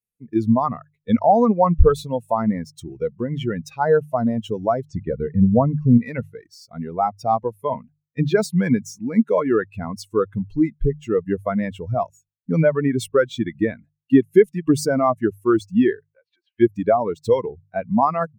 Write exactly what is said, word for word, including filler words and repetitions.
is Monarch, an all-in-one personal finance tool that brings your entire financial life together in one clean interface on your laptop or phone. In just minutes, link all your accounts for a complete picture of your financial health. You'll never need a spreadsheet again. Get fifty percent off your first year, that's just fifty dollars total, at monarch